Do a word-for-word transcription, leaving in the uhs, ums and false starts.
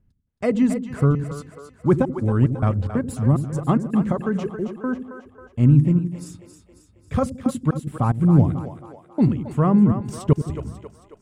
edges, curves, without worrying about drips, runs, uneven coverage, or anything else. Custom Spray five in one, only from Rust-Oleum.